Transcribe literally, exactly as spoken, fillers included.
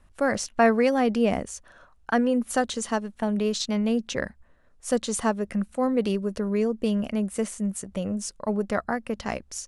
First, by real ideas. I mean such as have a foundation in nature, such as have a conformity with the real being and existence of things or with their archetypes.